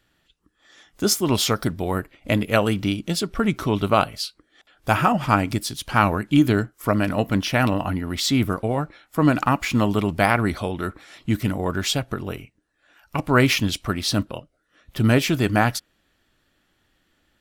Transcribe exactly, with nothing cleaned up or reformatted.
This little circuit board and L E D is a pretty cool device. The How High gets its power either from an open channel on your receiver or from an optional little battery holder you can order separately. Operation is pretty simple. To measure the max